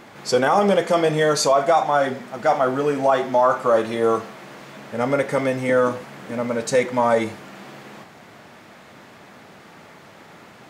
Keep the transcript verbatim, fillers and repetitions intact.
So now I'm going to come in here. So I've got my I've got my really light mark right here, and I'm going to come in here and I'm going to take my